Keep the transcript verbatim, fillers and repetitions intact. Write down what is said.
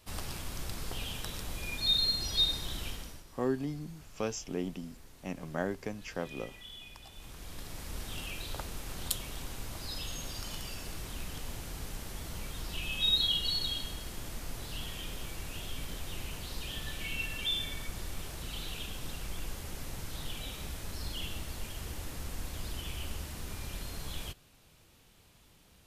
Hurley, First Lady, and American Traveller.